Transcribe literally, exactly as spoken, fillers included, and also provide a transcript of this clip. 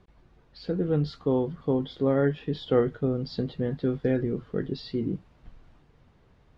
Sullivan's Cove holds large historical and sentimental value for the city.